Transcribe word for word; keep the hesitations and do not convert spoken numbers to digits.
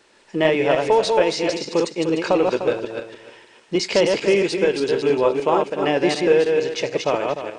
And now you have four spaces to put in the colour of the bird. In this case, the previous bird was a blue-white flight, but now this bird is a checker pirate.